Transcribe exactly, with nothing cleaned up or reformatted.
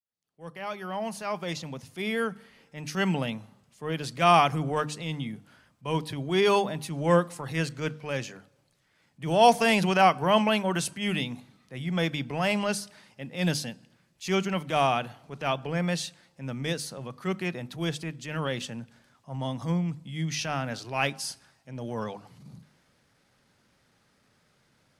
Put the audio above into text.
Work out your own salvation with fear and trembling, for it is God who works in you, both to will and to work for his good pleasure. Do all things without grumbling or disputing, that you may be blameless and innocent, children of God, without blemish in the midst of a crooked and twisted generation, among whom you shine as lights in the world.